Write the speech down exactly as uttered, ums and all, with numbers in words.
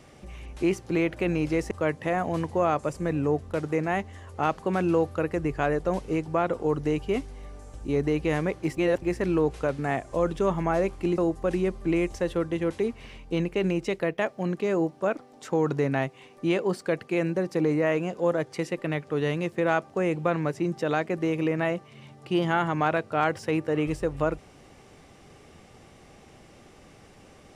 इस प्लेट के नीचे से कट है उनको आपस में लॉक कर देना है। आपको मैं लॉक करके दिखा देता हूँ एक बार और देखिए। ये देखिए हमें इसके तरीके से लॉक करना है। और जो हमारे क्लिप के ऊपर ये प्लेट्स है छोटी छोटी, इनके नीचे कट है उनके ऊपर छोड़ देना है। ये उस कट के अंदर चले जाएंगे और अच्छे से कनेक्ट हो जाएंगे। फिर आपको एक बार मशीन चला के देख लेना है कि हाँ हमारा कार्ड सही तरीके से वर्क